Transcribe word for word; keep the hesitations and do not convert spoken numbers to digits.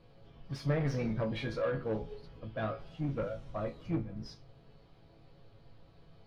This magazine publishes articles about Cuba by Cubans.